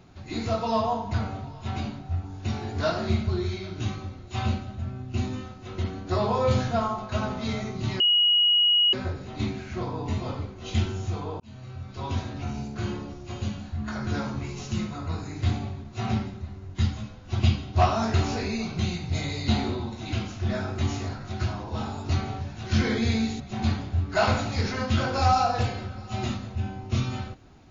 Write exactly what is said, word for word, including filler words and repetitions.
и заблом дали пыль. Только каменье и шепот часов. Тот миг, когда вместе мы были, пальцы немеют и взгляд зеркала. Жизнь, как снежинка даль,